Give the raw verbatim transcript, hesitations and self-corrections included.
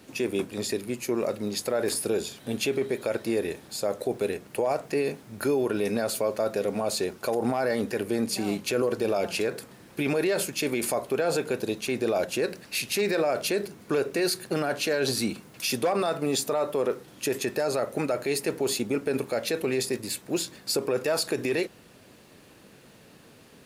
C V I, prin serviciul administrare străzi, începe pe cartiere să acopere toate găurile neasfaltate rămase ca urmare a intervenției celor de la ACET. Primăria Suceavei facturează către cei de la ACET și cei de la ACET plătesc în aceeași zi. Și doamna administrator cercetează acum dacă este posibil, pentru că ACET-ul este dispus să plătească direct